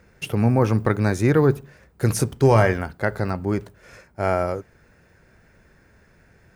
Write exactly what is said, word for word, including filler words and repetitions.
что мы можем прогнозировать концептуально, как она будет